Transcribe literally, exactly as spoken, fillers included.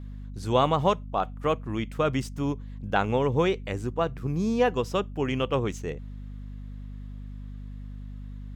যোৱা মাহত পাত্ৰত ৰুই থোৱা বীজটো ডাঙৰ হৈ এজোপা ধুনীয়া গছত পৰিণত হৈছে।